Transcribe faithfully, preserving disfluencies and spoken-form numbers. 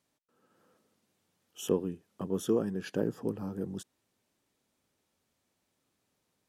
Sorry, aber so eine Steilvorlage muss